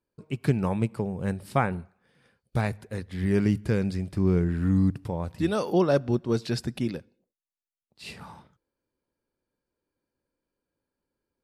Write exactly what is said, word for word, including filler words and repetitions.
economical and fun, but it really turns into a rude party. You know, all I bought was just tequila.